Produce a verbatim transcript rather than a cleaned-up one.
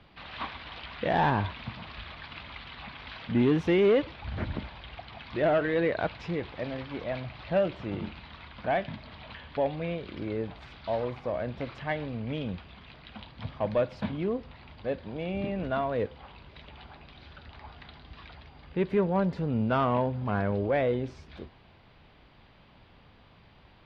Yeah. Do you see it? They are really active, energy, and healthy, right? For me, it's also entertaining me. How about you? Let me know it. If you want to know my ways to